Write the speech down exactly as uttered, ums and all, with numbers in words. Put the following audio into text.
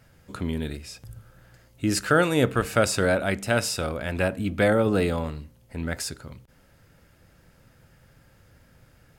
communities. He's currently a professor at ITESO and at Ibero León in Mexico.